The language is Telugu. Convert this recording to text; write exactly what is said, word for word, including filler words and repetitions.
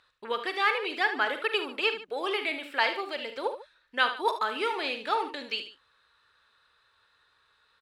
ఒకదాని మీద మరొకటి ఉండే బోలెడని ఫ్లైఓవర్లతో నాకు అయోమయంగా ఉంటుంది.